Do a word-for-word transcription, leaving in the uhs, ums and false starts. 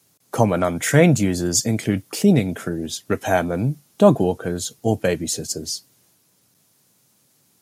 Common untrained users include cleaning crews, repairmen, dog walkers, or babysitters.